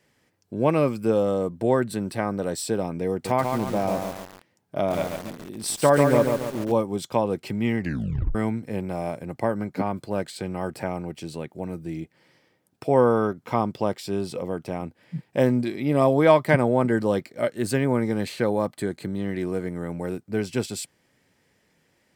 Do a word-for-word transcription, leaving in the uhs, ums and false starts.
one of the boards in town that I sit on, they were talking about uh, starting up what was called a community room in uh, an apartment complex in our town, which is like one of the poorer complexes of our town. And, you know, we all kind of wondered, like, uh, is anyone going to show up to a community living room where there's just a